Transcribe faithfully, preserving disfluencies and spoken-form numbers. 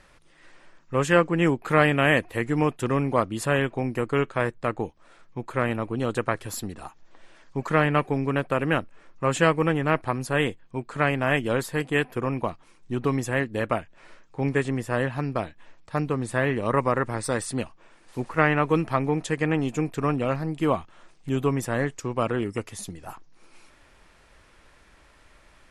러시아군이 우크라이나에 대규모 드론과 미사일 공격을 가했다고 우크라이나군이 어제 밝혔습니다. 우크라이나 공군에 따르면 러시아군은 이날 밤사이 우크라이나의 열세 개의 드론과 유도미사일 네 발, 공대지 미사일 한 발, 탄도미사일 여러 발을 발사했으며 우크라이나군 방공체계는 이중 드론 열한 기와 유도미사일 두 발을 요격했습니다.